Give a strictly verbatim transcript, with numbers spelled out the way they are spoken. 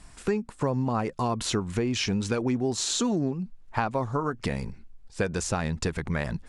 think from my observations that we will soon have a hurricane," said the scientific man.